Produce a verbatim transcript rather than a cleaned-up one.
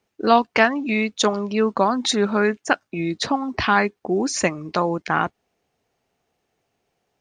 落緊雨仲要趕住去鰂魚涌太古城道搭